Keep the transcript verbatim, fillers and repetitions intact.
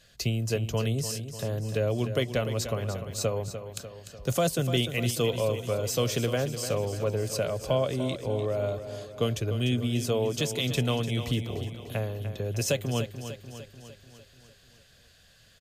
teens and twenties, and uh, we'll break down what's going on. So the first one being any sort of uh, social event, so whether it's at a party or uh, going to the movies or just getting to know new people. And uh, the second one